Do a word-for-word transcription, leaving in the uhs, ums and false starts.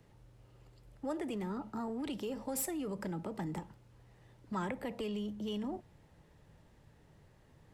ಒಂದು ದಿನ ಆ ಊರಿಗೆ ಹೊಸ ಯುವಕನೊಬ್ಬ ಬಂದ. ಮಾರುಕಟ್ಟೆಯಲ್ಲಿ ಏನೋ